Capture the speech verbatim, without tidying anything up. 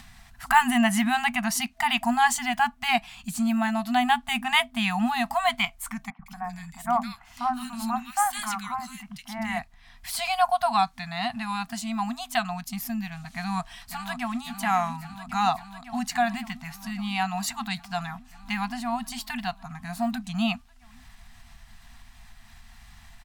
不完全な自分だけどしっかりこの足で立って一人前の大人になっていくねっていう思いを込めて作った曲なんですけど、まずそのマッサージから帰ってきて不思議なことがあってね、で私今お兄ちゃんのお家に住んでるんだけど、その時お兄ちゃんがお家から出てて普通にあのお仕事行ってたのよ。で私はお家一人だったんだけど、その時に